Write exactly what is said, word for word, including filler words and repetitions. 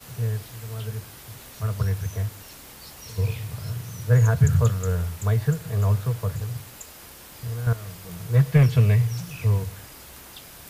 இந்த மாதிரி படம் பண்ணிகிட்ருக்கேன். So very happy for my self and also for him. ஏன்னா நேற்று சொன்னேன். ஸோ